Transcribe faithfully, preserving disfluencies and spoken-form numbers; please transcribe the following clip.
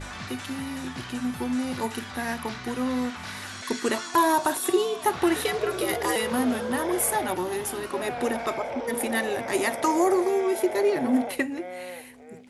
de que, de que uno come o que está con puro con puras papas fritas, por ejemplo, que además no es nada muy sano, porque eso de comer puras papas fritas al final hay harto gordo vegetariano, ¿me entiendes?